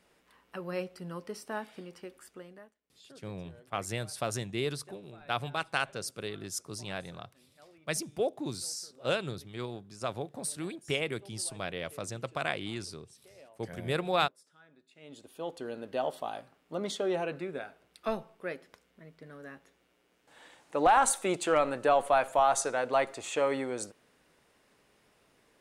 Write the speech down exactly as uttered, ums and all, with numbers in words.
A way to notice that? Can you explain that? Tinham fazendas, fazendeiros com, davam batatas para eles cozinharem lá. Mas em poucos anos, meu bisavô construiu um império aqui em Sumaré, a Fazenda Paraíso. Foi okay. o primeiro moa... change the filter in the Delphi. Let me show you how to do that. Oh, great. I need to know that. The last feature on the Delphi faucet I'd like to show you is